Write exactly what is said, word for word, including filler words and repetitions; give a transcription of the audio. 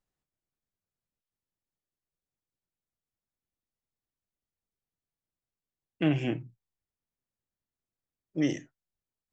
Ujú. Bien.